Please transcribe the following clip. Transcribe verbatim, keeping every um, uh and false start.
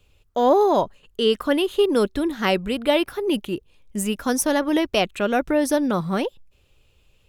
অ'! এইখনেই সেই নতুন হাইব্ৰিড গাড়ীখন নেকি যিখন চলাবলৈ পেট্ৰলৰ প্ৰয়োজন নহয়?